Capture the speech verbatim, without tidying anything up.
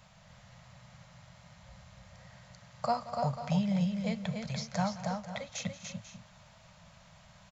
как купили эту приставку точно